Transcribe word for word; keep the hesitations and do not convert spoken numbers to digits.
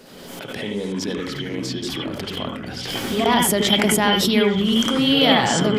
opinions and experiences throughout this podcast. Yeah, so check us out here weekly. Uh, the